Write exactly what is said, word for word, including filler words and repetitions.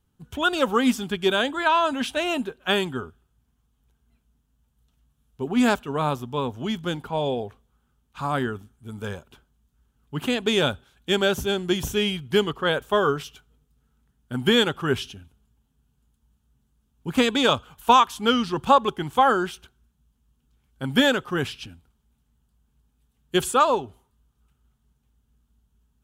plenty of reason to get angry. I understand anger. But we have to rise above. We've been called higher than that. We can't be a M S N B C Democrat first and then a Christian. We can't be a Fox News Republican first and then a Christian. If so,